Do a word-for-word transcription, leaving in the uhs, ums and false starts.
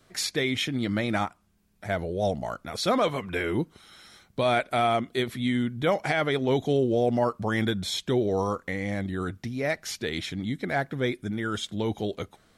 station, you may not have a Walmart. Now, some of them do, but um, if you don't have a local Walmart branded store and you're a D X station, you can activate the nearest local